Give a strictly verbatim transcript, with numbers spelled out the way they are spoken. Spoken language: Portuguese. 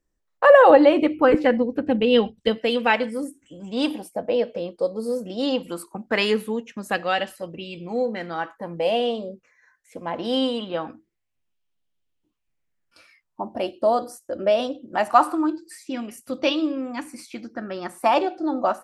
Ah, não, eu olhei depois de adulta também. Eu, eu tenho vários os livros também, eu tenho todos os livros. Comprei os últimos agora sobre Númenor também, Silmarillion. Comprei todos também, mas gosto muito dos filmes. Tu tem assistido também a série ou tu não gosta